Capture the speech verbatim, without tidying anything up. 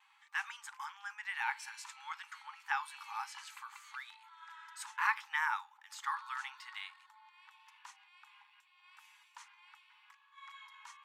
That means unlimited access to more than twenty thousand classes for free. So act now and start learning today.